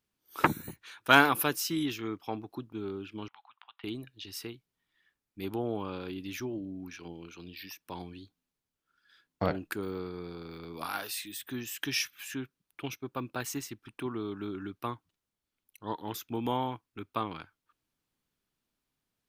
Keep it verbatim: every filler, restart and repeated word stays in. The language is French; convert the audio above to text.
Enfin, en fait, si, je prends beaucoup de, je mange beaucoup de protéines, j'essaye. Mais bon, euh, il y a des jours où j'en j'en ai juste pas envie. Ouais. Donc, euh, ouais, ce ce que, ce que je, ce dont je peux pas me passer, c'est plutôt le, le, le pain. En, en ce moment, le pain, ouais.